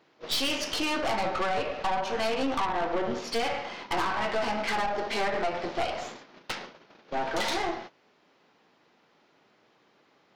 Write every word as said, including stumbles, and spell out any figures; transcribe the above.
cheese cube and a grape alternating on a wooden stick, and I'm going to go ahead and cut up the pear to make the face. Yeah, go ahead.